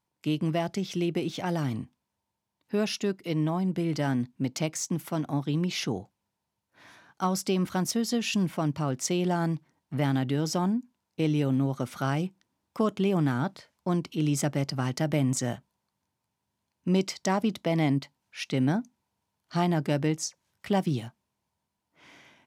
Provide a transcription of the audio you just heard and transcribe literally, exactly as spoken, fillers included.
Gegenwärtig lebe ich allein. Hörstück in neun Bildern mit Texten von Henri Michaud. Aus dem Französischen von Paul Celan, Werner Dürson, Eleonore Frey, Kurt Leonard und Elisabeth Walter-Bense. Mit David Bennent, Stimme, Heiner Goebbels, Klavier.